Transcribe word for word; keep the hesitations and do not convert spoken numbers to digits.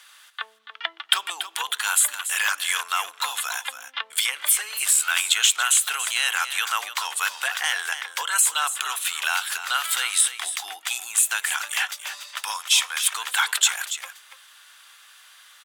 To był podcast Radionaukowe. Więcej znajdziesz na stronie radionaukowe kropka p l oraz na profilach na Facebooku i Instagramie. Bądźmy w kontakcie.